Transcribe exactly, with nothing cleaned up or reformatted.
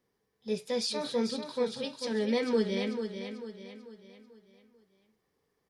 Les stations sont toutes construites sur le même modèle.